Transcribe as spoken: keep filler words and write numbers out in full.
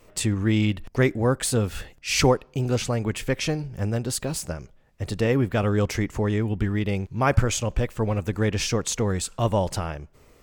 to read great works of short English language fiction and then discuss them. And today we've got a real treat for you. We'll be reading my personal pick for one of the greatest short stories of all time.